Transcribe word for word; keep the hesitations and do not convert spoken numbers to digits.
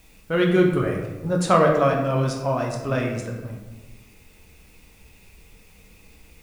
Very good, Greg. In the turret light, Noah's eyes blazed at me.